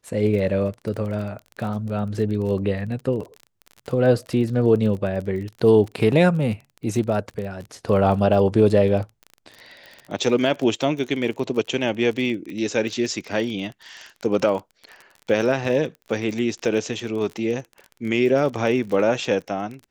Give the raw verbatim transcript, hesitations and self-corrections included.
सही कह रहे हो, अब तो थोड़ा काम काम से भी वो हो गया है ना, तो थोड़ा उस चीज़ में वो नहीं हो पाया बिल्ड। तो खेलें हमें इसी बात पे आज, थोड़ा हमारा वो भी हो जाएगा। हाँ चलो मैं पूछता हूँ, क्योंकि मेरे को तो बच्चों ने अभी अभी ये सारी चीजें सिखाई ही हैं। तो बताओ। पहला है, पहेली इस तरह से शुरू होती है। मेरा भाई बड़ा शैतान,